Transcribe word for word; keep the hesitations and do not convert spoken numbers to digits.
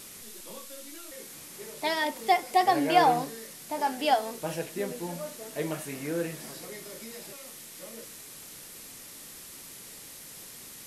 Está, está, está cambiado. Está cambiado. Pasa el tiempo, hay más seguidores.